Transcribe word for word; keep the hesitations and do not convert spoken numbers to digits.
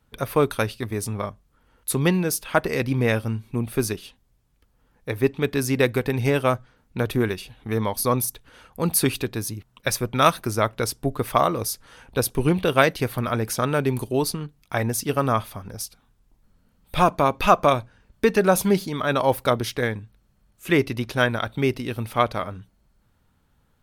erfolgreich gewesen war. Zumindest hatte er die Mähren nun für sich. Er widmete sie der Göttin Hera, natürlich, wem auch sonst, und züchtete sie. Es wird nachgesagt, dass Bukephalos, das berühmte Reittier von Alexander dem Großen, eines ihrer Nachfahren ist. »Papa, Papa, bitte lass mich ihm eine Aufgabe stellen«, flehte die kleine Admete ihren Vater an.